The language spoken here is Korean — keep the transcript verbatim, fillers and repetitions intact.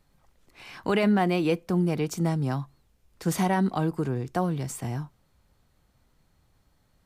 오랜만에 옛 동네를 지나며 두 사람 얼굴을 떠올렸어요.